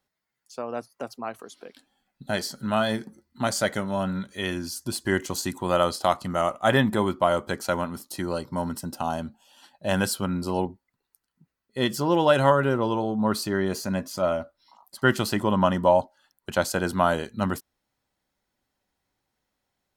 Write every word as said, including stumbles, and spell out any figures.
So that's that's my first pick. Nice. And my my second one is the spiritual sequel that I was talking about. I didn't go with biopics. I went with two like moments in time, and this one's a little. It's a little lighthearted, a little more serious, and it's a spiritual sequel to Moneyball, which I said is my number. Th-